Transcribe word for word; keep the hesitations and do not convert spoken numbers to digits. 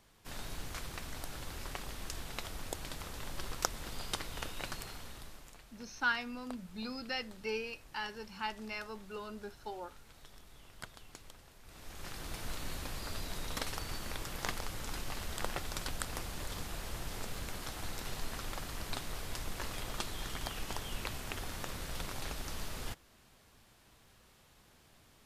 The Simum blew that day as it had never blown before.